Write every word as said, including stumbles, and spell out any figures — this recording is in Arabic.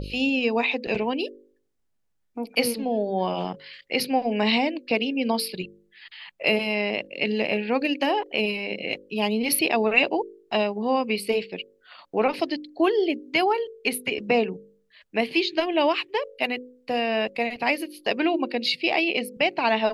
في واحد ايراني اوكي. اسمه اسمه مهان كريمي نصري. آه، ال- الراجل ده آه، يعني نسي اوراقه آه، وهو بيسافر، ورفضت كل الدول استقباله. ما فيش دولة واحدة كانت آه، كانت عايزة تستقبله، وما كانش فيه أي إثبات على